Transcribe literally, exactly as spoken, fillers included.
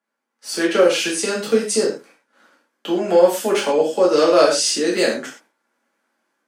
随着时间推进，毒魔复仇获得了邪典